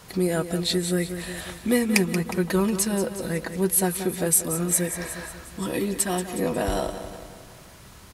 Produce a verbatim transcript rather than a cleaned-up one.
me up, and she's like, man, man, like, we're going to, like, Woodstock Fruit Festival. And I was like, what are you talking about?